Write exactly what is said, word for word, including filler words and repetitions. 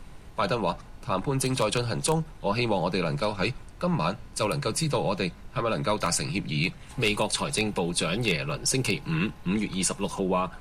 拜登話談判正在進行中，我希望我哋能夠喺今晚就能夠知道我哋係咪能夠達成協議。美國財政部長耶倫星期五五月二十六號話，